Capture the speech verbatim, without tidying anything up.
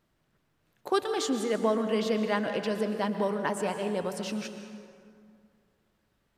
کدومشون زیر بارون رژه میرن و اجازه میدن بارون از یقه لباسشون ش...